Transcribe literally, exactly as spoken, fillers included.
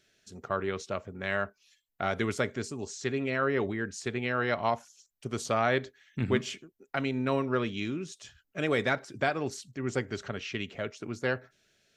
and cardio stuff in there. Uh, there was like this little sitting area, weird sitting area off to the side, mm-hmm. which, I mean, no one really used. Anyway, that's that little, there was like this kind of shitty couch that was there.